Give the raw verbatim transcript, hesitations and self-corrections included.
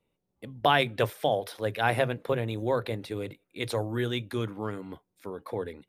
By default, like, I haven't put any work into it, it's a really good room for recording.